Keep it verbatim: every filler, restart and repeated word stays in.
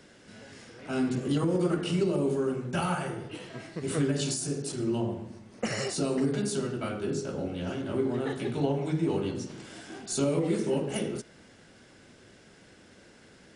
And you're all going to keel over and die if we let you sit too long. So we're concerned about this at Omnia, you know, we want to think along with the audience. So we thought, hey, let's